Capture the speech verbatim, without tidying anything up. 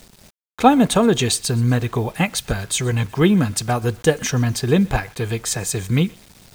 Climatologists and medical experts are in agreement about the detrimental impact of excessive meat